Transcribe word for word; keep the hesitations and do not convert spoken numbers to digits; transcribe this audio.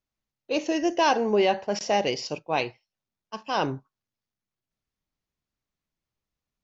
Beth oedd y darn mwyaf pleserus o'r gwaith, a pham?